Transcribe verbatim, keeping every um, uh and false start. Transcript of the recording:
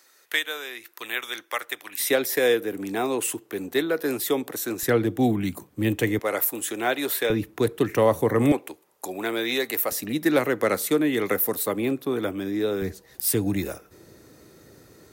Espera de disponer del parte policial se ha determinado suspender la atención presencial de público, mientras que para funcionarios se ha dispuesto el trabajo remoto, como una medida que facilite las reparaciones y el reforzamiento de las medidas de seguridad.